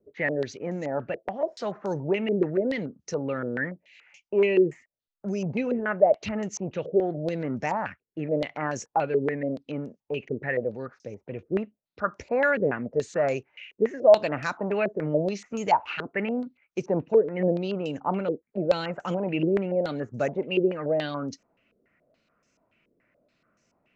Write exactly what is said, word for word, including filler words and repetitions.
genders in there, but also for women to women to learn is we do have that tendency to hold women back, even as other women in a competitive workspace. But if we prepare them to say, this is all going to happen to us, and when we see that happening, it's important in the meeting. I'm going to, you guys, I'm going to be leaning in on this budget meeting around